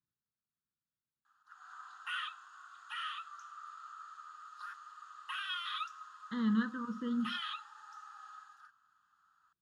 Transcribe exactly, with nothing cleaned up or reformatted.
É, não é pra você.